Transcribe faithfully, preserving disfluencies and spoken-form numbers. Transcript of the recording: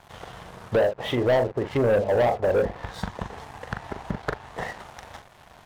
But she's obviously feeling a lot better.